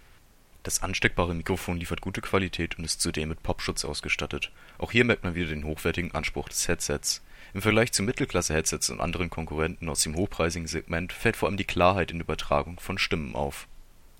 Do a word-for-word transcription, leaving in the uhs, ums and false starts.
Das ansteckbare Mikrofon liefert gute Qualität und ist zudem mit Popschutz ausgestattet. Auch hier merkt man wieder den hochwertigen Anspruch des Headsets. Im Vergleich zu Mittelklasse-Headsets und anderen Konkurrenten aus dem hochpreisigen Segment fällt vor allem die Klarheit in der Übertragung von Stimmen auf.